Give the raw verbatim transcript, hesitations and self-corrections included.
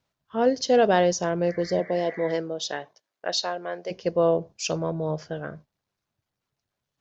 حال چرا برای سرمایه‌گذار باید مهم باشد؟ و شرمنده که با شما موافقم.